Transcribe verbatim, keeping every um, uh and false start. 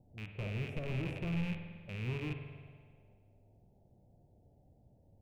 We can inside this one and move it